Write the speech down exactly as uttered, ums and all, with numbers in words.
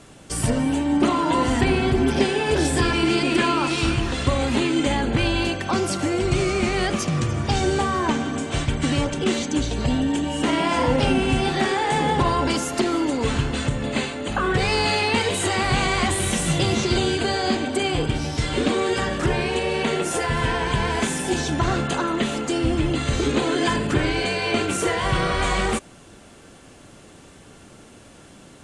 So find ich sie doch, wohin der Weg uns führt. Immer werd ich dich lieben, verehren. Wo bist du, Princess? Ich liebe dich, Moonlight Princess. Ich wart auf dich, Moonlight Princess.